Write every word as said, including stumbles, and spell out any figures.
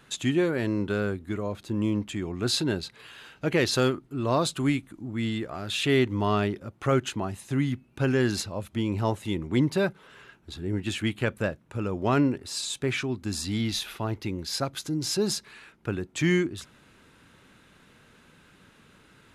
studio, and uh, good afternoon to your listeners. Okay, so last week we uh, shared my approach, my three pillars of being healthy in winter. So let me just recap that. Pillar one is special disease-fighting substances. Pillar two is